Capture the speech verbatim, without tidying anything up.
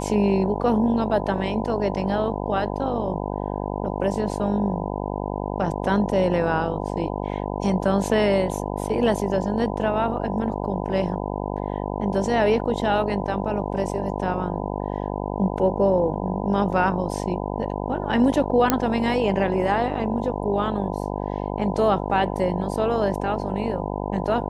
si buscas un apartamento que tenga dos cuartos, los precios son bastante elevados, sí. Entonces, sí, la situación del trabajo es menos compleja. Entonces había escuchado que en Tampa los precios estaban un poco más bajos, sí. Bueno, hay muchos cubanos también ahí. En realidad hay muchos cubanos en todas partes, no solo de Estados Unidos, en todas